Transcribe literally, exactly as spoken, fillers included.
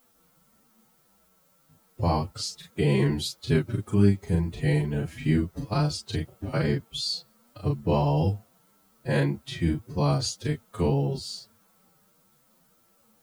Boxed games typically contain a few plastic pipes, a ball, and two plastic goals.